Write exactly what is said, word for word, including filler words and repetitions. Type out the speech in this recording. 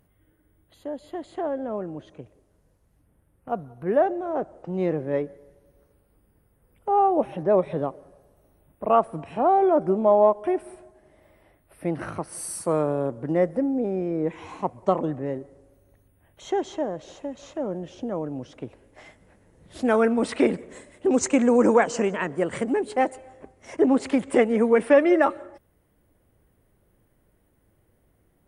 شنو هو المشكل؟ بلا ما تنيرفي اه وحده وحده راه بحال هاد المواقف فين خاص بنادم يحضر البال. شا شا شا شا شنو هو المشكل؟ شنو هو المشكل؟ المشكل الاول هو عشرين عام ديال الخدمه مشات، المشكل الثاني هو الفاميله.